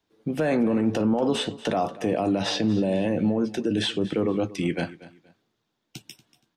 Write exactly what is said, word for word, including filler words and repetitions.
Vengono in tal modo sottratte alle assemblee molte delle sue prerogative.